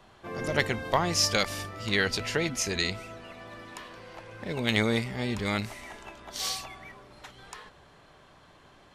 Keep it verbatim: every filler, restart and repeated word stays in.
I thought I could buy stuff here. It's a trade city. Hey, Wenhui, how you doing?